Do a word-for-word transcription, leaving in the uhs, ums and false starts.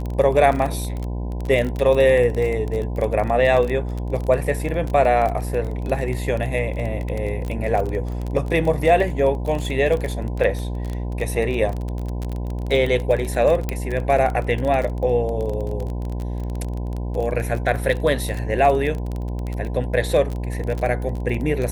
programas dentro de, de, del programa de audio, los cuales te sirven para hacer las ediciones en, en, en el audio. Los primordiales yo considero que son tres, que sería el ecualizador, que sirve para atenuar o, o resaltar frecuencias del audio. Está el compresor, que sirve para comprimir las